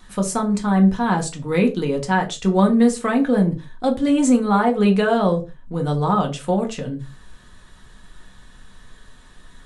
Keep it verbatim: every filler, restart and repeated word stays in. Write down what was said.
for some time past greatly attached to one Miss Franklin, a pleasing, lively girl with a large fortune.